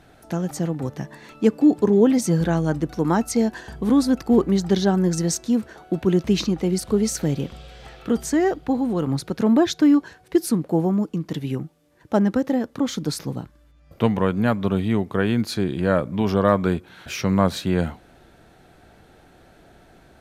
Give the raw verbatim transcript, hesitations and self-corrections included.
стала ця робота? Яку роль зіграла дипломатія в розвитку міждержавних зв'язків у політичній та військовій сфері? Про це поговоримо з Петром Бештою в підсумковому інтерв'ю. Пане Петре, прошу до слова. Доброго дня, дорогі українці. Я дуже радий, що в нас є